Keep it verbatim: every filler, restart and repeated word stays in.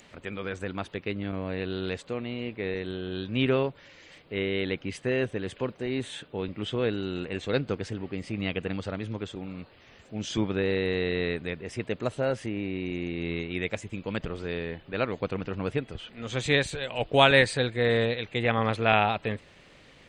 partiendo desde el más pequeño, el Stonic, el Niro, el X T, el Sportage o incluso el, el Sorento, que es el buque insignia que tenemos ahora mismo, que es un, un sub de, de, de siete plazas y, y de casi cinco metros de, de largo, cuatro metros novecientos. No sé si es o cuál es el que, el que llama más la atención.